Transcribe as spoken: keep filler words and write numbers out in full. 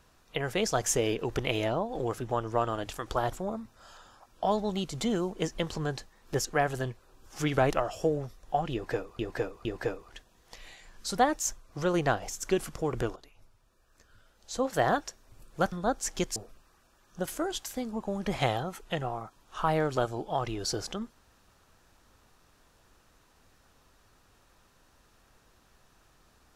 interface, like say OpenAL, or if we want to run on a different platform, all we'll need to do is implement this rather than rewrite our whole audio code. Audio code, audio code. So that's really nice. It's good for portability. So with that, let, let's get started. The first thing we're going to have in our higher level audio system